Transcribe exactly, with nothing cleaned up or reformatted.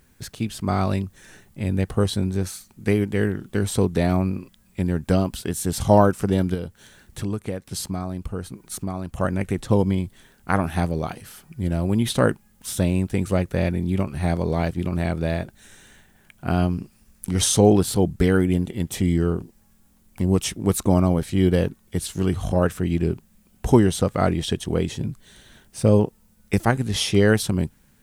just keep smiling, and that person just they they're they're so down in their dumps. It's just hard for them to to look at the smiling person, smiling part. And like they told me, I don't have a life. You know, when you start saying things like that, and you don't have a life, you don't have that. Um, your soul is so buried in, into your in what's what's going on with you that it's really hard for you to pull yourself out of your situation. So if I could just share some